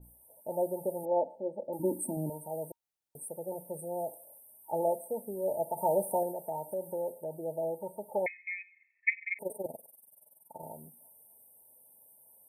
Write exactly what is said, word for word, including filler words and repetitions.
and they've been giving lectures and boot signings all over. So they're going to present a lecture here at the Hall of Fame about their book. They'll be available for questions. Um,